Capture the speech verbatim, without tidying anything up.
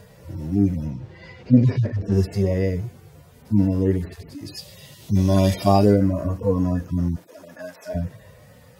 leaving. He defected to the C I A in the later fifties. My father and my uncle and my, my dad's side